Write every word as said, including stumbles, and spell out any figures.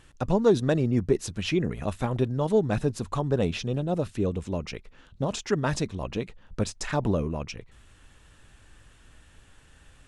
Upon those many new bits of machinery are founded novel methods of combination in another field of logic, not dramatic logic, but tableau logic.